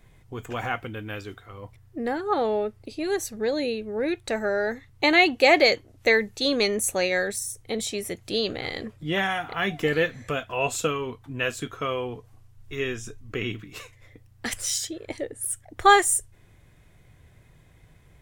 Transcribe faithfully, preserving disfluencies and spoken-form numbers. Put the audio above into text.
with what happened to Nezuko. No, he was really rude to her. And I get it. They're demon slayers, and she's a demon. Yeah, I get it, but also Nezuko is baby. She is. Plus,